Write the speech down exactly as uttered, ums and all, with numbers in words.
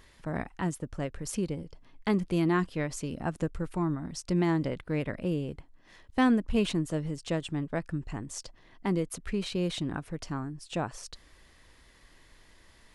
For as the play proceeded, and the inaccuracy of the performers demanded greater aid, found the patience of his judgment recompensed, and its appreciation of her talents just.